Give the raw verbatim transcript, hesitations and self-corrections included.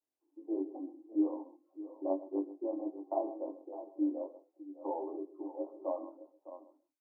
desvistió las versiones falsas y activas sobre su persona.